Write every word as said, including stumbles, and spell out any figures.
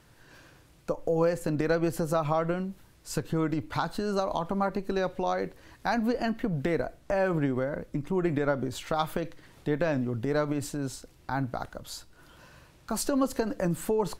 The O S and databases are hardened, security patches are automatically applied, and we encrypt data everywhere, including database traffic, data in your databases, and backups. Customers can enforce